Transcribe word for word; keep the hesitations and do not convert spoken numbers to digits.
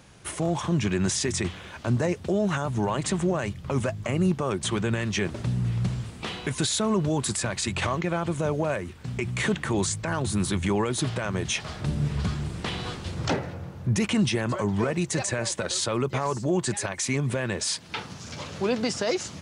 four hundred in the city, and they all have right-of-way over any boats with an engine. If the solar water taxi can't get out of their way, it could cause thousands of euros of damage. Dick and Jem are ready to test their solar-powered water taxi in Venice. Will it be safe?